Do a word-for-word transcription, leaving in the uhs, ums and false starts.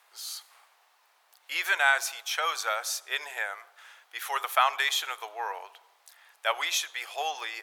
even as he chose us in him before the foundation of the world, that we should be holy